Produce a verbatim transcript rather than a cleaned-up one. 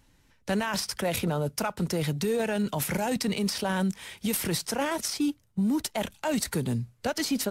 Daarnaast krijg je dan het trappen tegen deuren of ruiten inslaan. Je frustratie moet eruit kunnen. Dat is iets